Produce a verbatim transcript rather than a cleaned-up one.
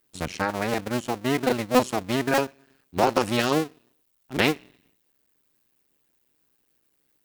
Vocês acharam aí? Abriu sua Bíblia, ligou sua Bíblia, modo avião. Amém?